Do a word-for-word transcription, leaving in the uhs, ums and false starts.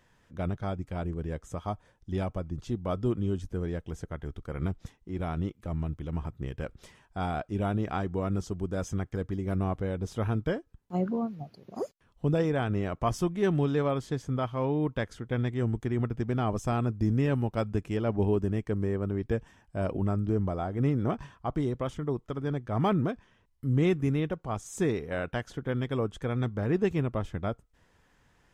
ගණකාධිකාරිවරයක් සහ ලියාපදිංචි බදු නියෝජිතවරයක් ලෙස කටයුතු කරන ඉරානි ගම්මන්පිල මහත්මියට. ඉරානි ආයිබෝන්න සුබුදෑසනක් කියලා පිළිගන්නවා අපේ වැඩසටහනට. ආයිබෝන්න මතුලා. හොඳයි ඉරානි, පසුගිය මුල්‍ය වර්ෂය සඳහා වූ ටැක්ස් රිටර්න් එක යොමු කිරීමට තිබෙන අවසාන දිනය මොකක්ද කියලා බොහෝ දෙනෙක් මේ වන විට උනන්දුවෙන් බලාගෙන ඉන්නවා. අපි මේ ප්‍රශ්නට උත්තර දෙන ගමන්ම මේ දිනයට පස්සේ ටැක්ස් රිටර්න් එක ලොජ් කරන්න බැරිද කියන ප්‍රශ්නටත්